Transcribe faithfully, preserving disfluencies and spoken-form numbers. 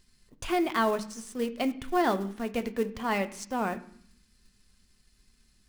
ten hours to sleep and twelve if I get a good tired start.